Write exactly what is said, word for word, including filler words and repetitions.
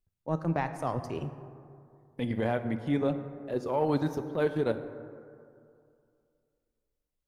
Welcome back, Salty. Thank you for having me, Keela. As always, it's a pleasure to